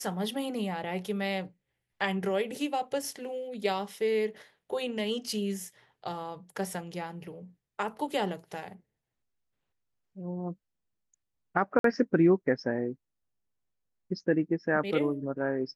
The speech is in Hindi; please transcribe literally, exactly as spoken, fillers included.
समझ में ही नहीं आ रहा है कि मैं एंड्रॉयड ही वापस लूं या फिर कोई नई चीज आ, का संज्ञान लूं। आपको क्या लगता है? अ, आपका वैसे प्रयोग कैसा है? किस तरीके से आपका मेरे रोजमर्रा